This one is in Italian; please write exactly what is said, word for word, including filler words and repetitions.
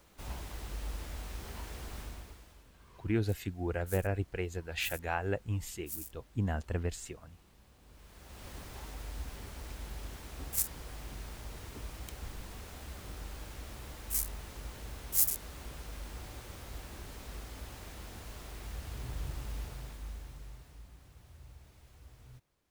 Curiosa figura verrà ripresa da Chagall in seguito, in altre versioni.